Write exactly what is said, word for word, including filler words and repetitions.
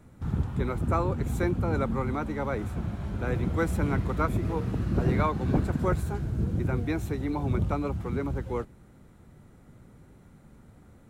que no ha estado exenta de la problemática país. La delincuencia, el narcotráfico ha llegado con mucha fuerza y también seguimos aumentando los problemas de cobertura.